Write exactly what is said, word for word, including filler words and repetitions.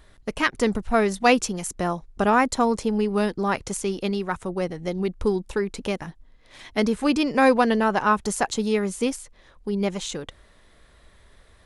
The captain proposed waiting a spell, but I told him we weren't like to see any rougher weather than we'd pulled through together, and if we didn't know one another after such a year as this, we never should.